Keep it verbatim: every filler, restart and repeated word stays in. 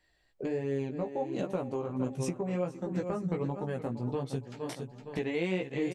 Eh, no comía tanto realmente, sí comía bastante pan, pero no comía tanto. Entonces, creé